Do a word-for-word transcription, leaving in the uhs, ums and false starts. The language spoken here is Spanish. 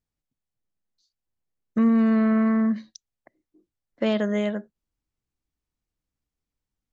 Mm, perder